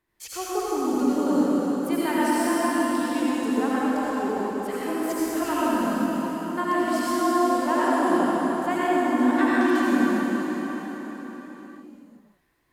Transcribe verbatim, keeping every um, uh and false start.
시커멓고 묻은 손은 जेब्ला बिसोरो आंनि गिबि उन्दुग्रा गथ'खौ जाहोन सिखोन खालामदोंमोन, नाथाय बिसोरो गैला होनो जायखौ नुनो आं गिदोंमोन।